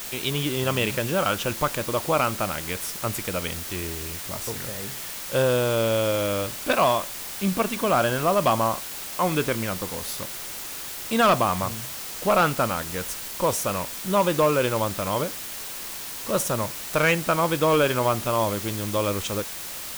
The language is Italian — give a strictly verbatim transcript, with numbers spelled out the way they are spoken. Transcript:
in, in America in generale c'è il pacchetto da quaranta nuggets anziché da venti classico. Ok. Eh, però in particolare nell'Alabama ha un determinato costo. In Alabama mm. quaranta nuggets costano nove dollari e novantanove, costano trentanove dollari e novantanove, quindi un dollaro